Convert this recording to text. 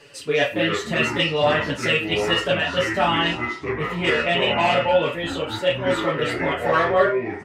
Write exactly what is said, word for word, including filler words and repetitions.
We have finished testing life and safety system at this time. If you hear any audible or visual signals from this point forward,